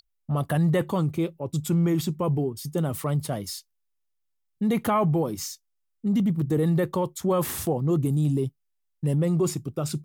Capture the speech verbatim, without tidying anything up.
maka ndekọ nke ọtụtụ mmeri Super Bowl site na franchise. Ndị Cowboys, ndị bipụtara ndekọ twelve four n'oge niile, na-eme ngosipụta Super